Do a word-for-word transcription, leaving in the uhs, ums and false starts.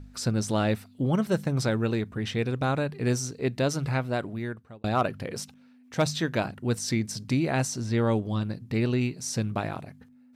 in his life, one of the things I really appreciated about it, it is it doesn't have that weird probiotic taste. Trust your gut with Seed's D S zero one Daily Synbiotic.